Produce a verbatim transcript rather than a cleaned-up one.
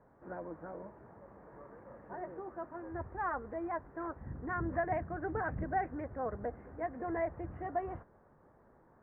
Prawo cało. Ale słucha pan, naprawdę, jak to nam daleko, zobaczy, weźmie torbę, jak do Nety trzeba jeszcze